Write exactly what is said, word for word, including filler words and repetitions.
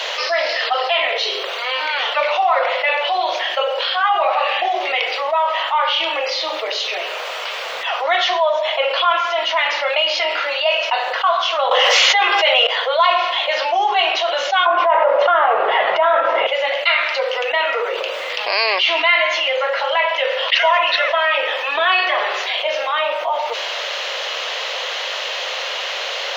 strength of energy. The cord that pulls the power of movement throughout our human superstrength. Rituals and constant transformation create a cultural symphony. Life is moving to the soundtrack of time. Dance is an act of remembering. Mm. Humanity is a collective body divine. My dance is my offering.